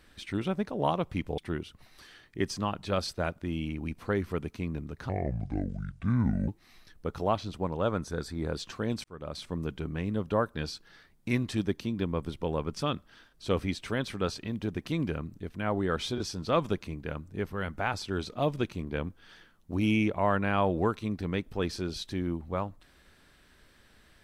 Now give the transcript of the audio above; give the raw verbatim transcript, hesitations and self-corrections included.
Drews. I think a lot of people, Drews. It's not just that the we pray for the kingdom to come, though we do, but Colossians one eleven says he has transferred us from the domain of darkness into the kingdom of his beloved Son. So if he's transferred us into the kingdom, if now we are citizens of the kingdom, if we're ambassadors of the kingdom, we are now working to make places to, well,